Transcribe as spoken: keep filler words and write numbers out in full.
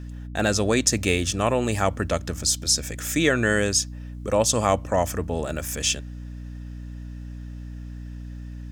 and as a way to gauge not only how productive a specific fee earner is, but also how profitable and efficient.